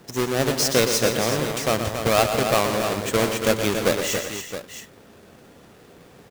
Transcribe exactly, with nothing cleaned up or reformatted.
The United States had Donald Trump, Barack Obama, and George W. Bush.